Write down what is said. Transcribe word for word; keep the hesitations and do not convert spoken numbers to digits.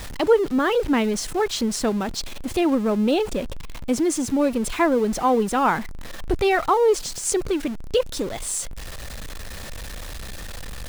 I wouldn't mind my misfortunes so much if they were romantic, as Missus Morgan's heroines always are, but they are always just simply ridiculous.